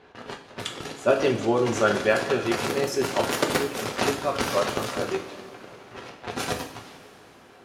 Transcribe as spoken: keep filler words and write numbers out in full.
Seitdem wurden seine Werke regelmäßig aufgeführt und vielfach in Deutschland verlegt.